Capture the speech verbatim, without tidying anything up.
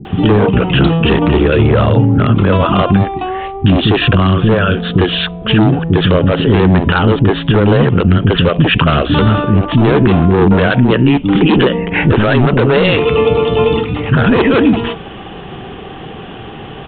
lehrte Zedliahu nach Mirab. Diese Straße als das gesucht, das war was Elementares, das zu erleben. Ne? Das war die Straße nach ins Nirgendwo. Wir hatten ja nie Ziele. Das war immer der Weg.